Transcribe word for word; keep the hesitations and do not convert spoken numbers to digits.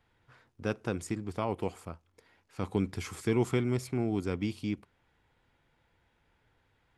ده التمثيل بتاعه تحفة. فكنت شفت له فيلم اسمه ذا بي كيب.